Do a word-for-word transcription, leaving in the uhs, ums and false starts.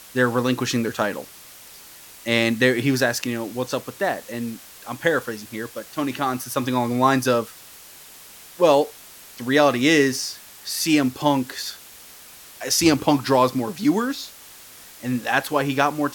they're relinquishing their title. And there, he was asking, you know, what's up with that? And I'm paraphrasing here, but Tony Khan said something along the lines of, well, the reality is C M Punk's C M Punk draws more viewers, and that's why he got more